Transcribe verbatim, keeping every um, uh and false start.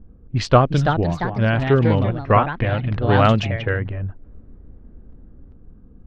He stopped in his walk, and after a moment dropped down into the lounging chair again.